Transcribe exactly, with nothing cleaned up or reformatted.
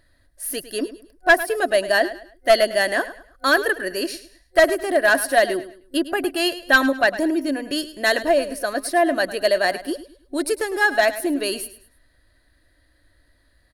సిక్కిం, పశ్చిమ బెంగాల్, తెలంగాణ, ఆంధ్రప్రదేశ్ తదితర రాష్ట్రాలు ఇప్పటికే తాము పద్దెనిమిది నుండి నలభై ఐదు సంవత్సరాల మధ్య గల వారికి ఉచితంగా వ్యాక్సిన్ వేయిస్తున్నాయి.